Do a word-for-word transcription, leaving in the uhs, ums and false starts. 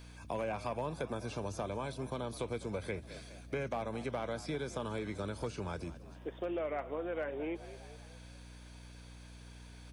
آقای اخوان خدمت شما سلام عرض می‌کنم، صبحتون بخیر. به برنامه بررسی رسانه‌های بیگانه خوش اومدید. بسم الله الرحمن الرحیم.